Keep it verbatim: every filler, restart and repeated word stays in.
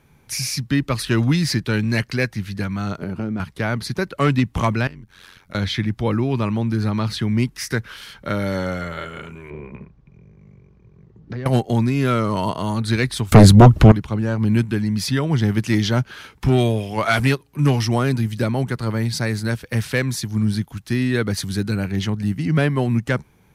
anticiper, parce que oui, c'est un athlète évidemment euh, remarquable. C'est peut-être un des problèmes euh, chez les poids lourds dans le monde des arts martiaux mixtes. Euh... D'ailleurs, on, on est euh, en, en direct sur Facebook pour les premières minutes de l'émission. J'invite les gens pour à venir nous rejoindre, évidemment, au quatre-vingt-seize neuf F M si vous nous écoutez, ben, si vous êtes dans la région de Lévis. Même, on nous capte